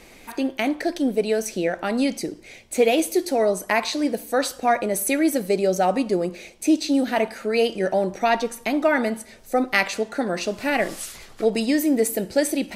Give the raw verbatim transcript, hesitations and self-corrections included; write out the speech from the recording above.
crafting and cooking videos here on YouTube. Today's tutorial is actually the first part in a series of videos I'll be doing teaching you how to create your own projects and garments from actual commercial patterns. We'll be using this Simplicity